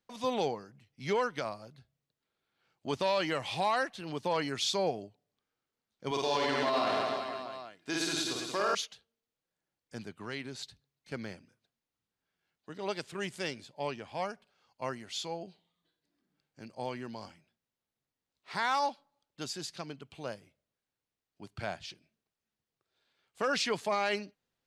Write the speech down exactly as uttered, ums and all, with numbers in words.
the Lord your God with all your heart and with all your soul and with all your mind. This is the first and the greatest commandment. We're going to look at three things: all your heart, all your soul, and all your mind. How does this come into play with passion? First, you'll find